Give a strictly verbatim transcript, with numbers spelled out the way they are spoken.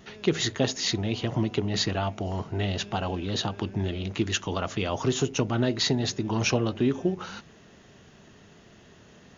Και φυσικά στη συνέχεια έχουμε και μια σειρά από νέες παραγωγές από την ελληνική δισκογραφία. Ο Χρήστος Τσομπανάκης είναι στην κονσόλα του ήχου.